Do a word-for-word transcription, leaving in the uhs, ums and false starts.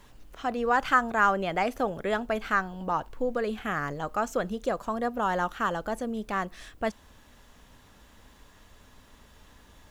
พอดีว่าทางเราเนี่ยได้ส่งเรื่องไปทางบอร์ดผู้บริหารแล้วก็ส่วนที่เกี่ยวข้องเรียบร้อยแล้วค่ะแล้วก็จะมีการ